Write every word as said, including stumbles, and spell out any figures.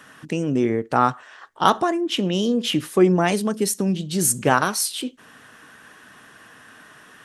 Entender, tá. Aparentemente foi mais uma questão de desgaste